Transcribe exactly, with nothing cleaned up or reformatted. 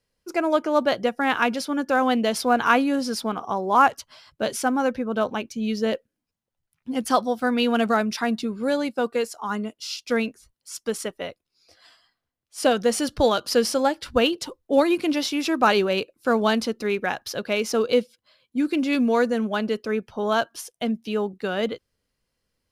It's going to look a little bit different. I just want to throw in this one. I use this one a lot, but some other people don't like to use it. It's helpful for me whenever I'm trying to really focus on strength specific. So this is pull-up. So select weight, or you can just use your body weight for one to three reps. Okay. So if you can do more than one to three pull-ups and feel good,